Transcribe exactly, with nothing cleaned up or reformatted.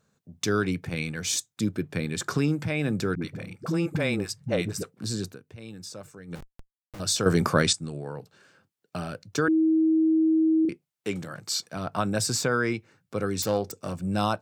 dirty pain or stupid pain. There's clean pain and dirty pain. Clean pain is, hey, this, this is just the pain and suffering of uh, serving Christ in the world. Uh, dirty ignorance, uh, unnecessary, but a result of not